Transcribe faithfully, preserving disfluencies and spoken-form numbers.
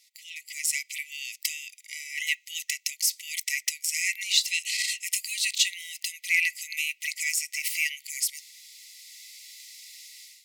Cosa ha promoto uh, ljepote tog sporta i tog zajedništva, a također ćemo o tom prilikom i prikazati film koji smo